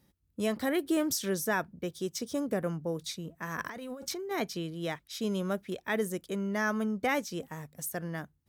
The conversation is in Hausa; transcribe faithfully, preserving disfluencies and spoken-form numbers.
Yankari Game Reserve da ke cikin garin Bauchi a arewacin Najeriya shi ne mafi arziƙin namun daji a ƙasar nan.